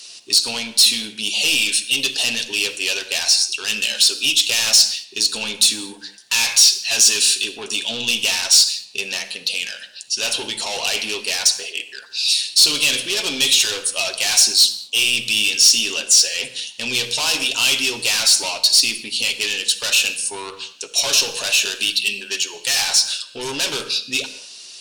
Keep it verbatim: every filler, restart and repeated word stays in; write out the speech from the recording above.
is going to behave independently of the other gases that are in there. So each gas is going to act as if it were the only gas in that container. So that's what we call ideal gas behavior. So again, if we have a mixture of uh, gases A, B, and C, let's say, and we apply the ideal gas law to see if we can't get an expression for the partial pressure of each individual gas, well, remember, the